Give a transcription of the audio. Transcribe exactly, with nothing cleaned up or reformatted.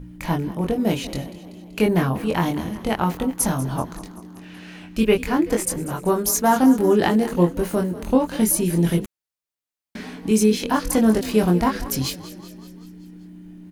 kann oder möchte, genau wie einer, der auf dem Zaun hockt. Die bekanntesten Mugwumps waren wohl eine Gruppe von progressiven Republikanern, die sich achtzehnhundertvierundachtzig